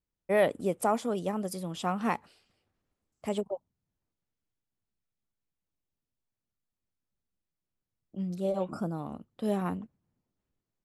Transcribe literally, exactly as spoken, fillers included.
人也遭受一样的这种伤害，他就会嗯，也有可能，对啊，